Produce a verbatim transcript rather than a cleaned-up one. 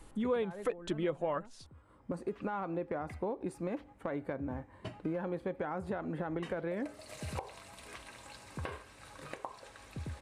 You ain't fit to be a horse. बस इतना हमने प्याज को इसमें फ्राई करना है। तो ये हम इसमें प्याज शामिल कर रहे हैं।